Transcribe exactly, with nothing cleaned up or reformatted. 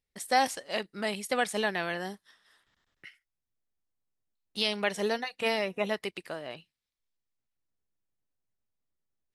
Estás, eh, me dijiste Barcelona, ¿verdad? ¿Y en Barcelona qué, qué es lo típico de ahí?